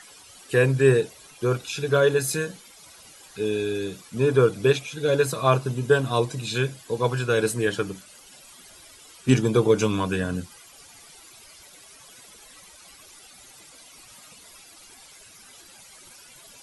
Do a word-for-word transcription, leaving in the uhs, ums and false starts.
kendi dört kişilik ailesi, e, ne dört beş kişilik ailesi artı bir ben altı kişi o kapıcı dairesinde yaşadık. Bir günde gocunmadı yani.